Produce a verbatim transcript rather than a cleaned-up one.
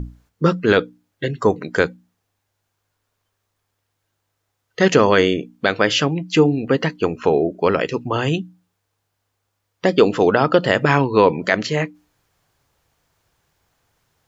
bất lực đến cùng cực. Thế rồi bạn phải sống chung với tác dụng phụ của loại thuốc mới. Tác dụng phụ đó có thể bao gồm cảm giác